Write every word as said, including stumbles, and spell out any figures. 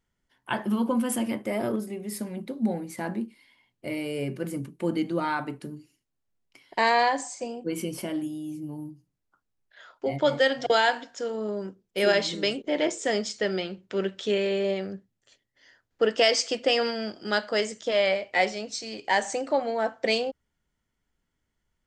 Ah, vou confessar que até os livros são muito bons, sabe? É, por exemplo, O Poder do Hábito, Ah, O sim. Essencialismo. O É, poder do hábito eu você acho bem viu? interessante também, porque porque acho que tem um- uma coisa que é a gente, assim como aprende